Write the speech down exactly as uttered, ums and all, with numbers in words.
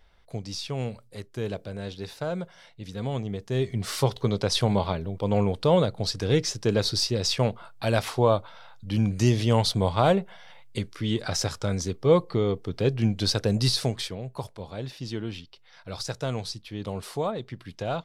condition était l'apanage des femmes, évidemment, on y mettait une forte connotation morale. Donc, pendant longtemps, on a considéré que c'était l'association à la fois d'une déviance morale et puis, à certaines époques, euh, peut-être d'une, de certaines dysfonctions corporelles, physiologiques. Alors, certains l'ont situé dans le foie et puis plus tard,